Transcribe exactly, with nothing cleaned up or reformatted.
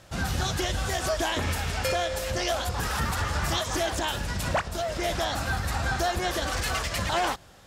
中天电视台的这个这个现场对面的对面的，哎呀！